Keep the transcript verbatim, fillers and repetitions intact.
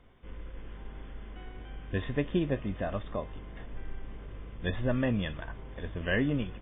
This is the key that leads out of Skull Keep. This is a minion map. It is very unique